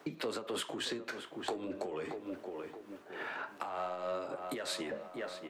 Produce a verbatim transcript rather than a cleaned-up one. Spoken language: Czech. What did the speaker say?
to za to zkusit komukoli. A jasně, jasně.